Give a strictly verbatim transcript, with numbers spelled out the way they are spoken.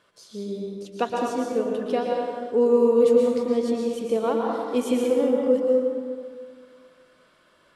qui, qui participent en tout cas au réchauffement climatique, et cetera. Et c'est vraiment le côté